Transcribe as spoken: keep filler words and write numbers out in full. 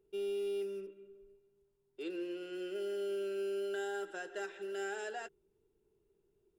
إنا فتحنا لك